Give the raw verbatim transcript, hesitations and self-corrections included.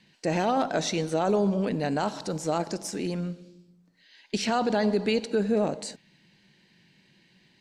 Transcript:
Der Herr erschien Salomo in der Nacht und sagte zu ihm: Ich habe dein Gebet gehört